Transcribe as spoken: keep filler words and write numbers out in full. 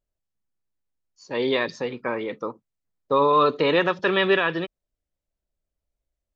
सही यार, सही कहा ये तो। तो तेरे दफ्तर में भी राजनीति।